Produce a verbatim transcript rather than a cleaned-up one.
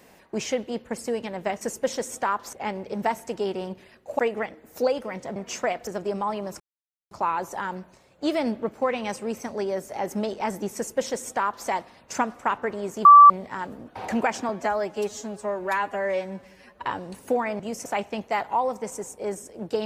We should be pursuing an suspicious stops and investigating flagrant, flagrant trips of the emoluments clause. Um, even reporting as recently as as, may, as the suspicious stops at Trump properties, even um, congressional delegations, or rather in um, foreign uses. I think that all of this is, is game.